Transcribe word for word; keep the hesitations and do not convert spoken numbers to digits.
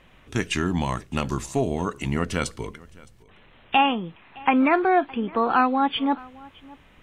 Picture marked number four in your test book. A. A number of people are watching a